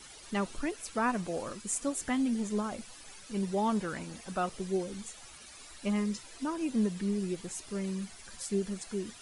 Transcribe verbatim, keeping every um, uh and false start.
Now Prince Ratibor was still spending his life in wandering about the woods, and not even the beauty of the spring could soothe his grief.